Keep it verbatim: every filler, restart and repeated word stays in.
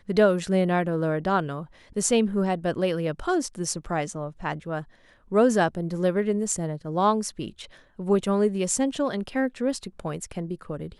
The Doge Leonardo Loredano, the same who had but lately opposed the surprisal of Padua, rose up and delivered in the Senate a long speech, of which only the essential and characteristic points can be quoted